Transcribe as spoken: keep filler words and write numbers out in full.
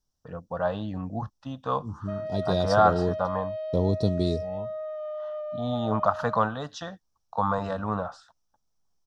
pero por ahí un gustito Ujú, hay que a dárselo quedarse gusto. también, Lo gusto en vida. ¿sí? Y un café con leche con medialunas.